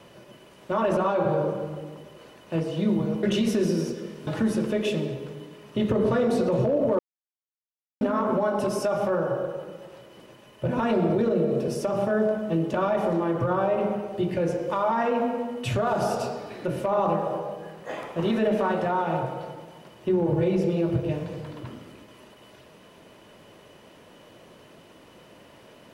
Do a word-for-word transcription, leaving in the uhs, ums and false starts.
Not as I will, as you will. Jesus' crucifixion, he proclaims to the whole world, I do not want to suffer, but I am willing to suffer and die for my bride because I trust the Father, that even if I die, he will raise me up again.